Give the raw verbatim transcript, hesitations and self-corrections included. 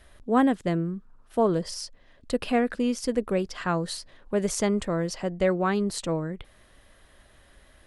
One of them, Pholus, took Heracles to the great house where the centaurs had their wine stored.